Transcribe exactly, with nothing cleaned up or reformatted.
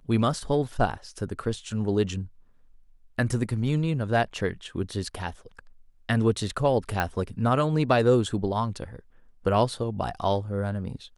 We must hold fast to the Christian religion and to the communion of that church which is Catholic, and which is called Catholic not only by those who belong to her, but also by all her enemies.